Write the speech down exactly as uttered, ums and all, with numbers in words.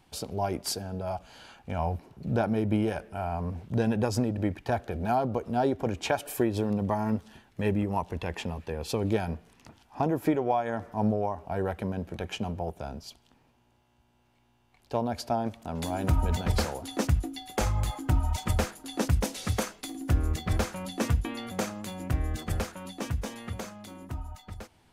lights, and uh, you know, that may be it. Um, then it doesn't need to be protected. Now, but now you put a chest freezer in the barn, maybe you want protection out there. So again, one hundred feet of wire or more, I recommend protection on both ends. Till next time, I'm Ryan with Midnight Solar.